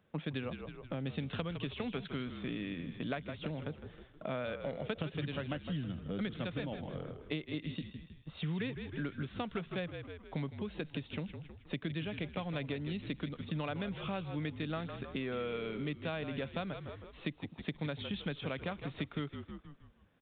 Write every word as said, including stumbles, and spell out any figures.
On le fait déjà. Euh, mais c'est une très bonne question parce que c'est la question en fait. Euh, en, en fait, on le fait déjà. Pragmatisme. Euh, mais tout, tout à fait. Et, et, et si, si vous voulez, le, le simple fait qu'on me pose cette question, c'est que déjà quelque part on a gagné. C'est que si dans la même phrase vous mettez Lynx et euh, Meta et les GAFAM, c'est qu'on a su se mettre sur la carte et c'est que